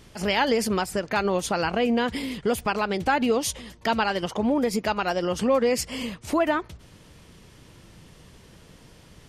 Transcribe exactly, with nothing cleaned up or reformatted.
reales más cercanos a la reina, los parlamentarios, Cámara de los Comunes y Cámara de los Lores, fuera